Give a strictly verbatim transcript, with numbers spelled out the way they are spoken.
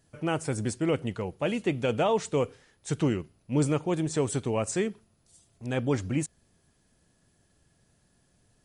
пятнадцаць беспілотнікаў. Палітык дадаў, што, цытую, «Мы знаходзімся ў сітуацыі найбольш блізкай